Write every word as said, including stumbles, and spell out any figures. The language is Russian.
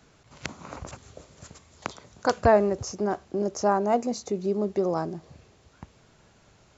какая национальность у димы билана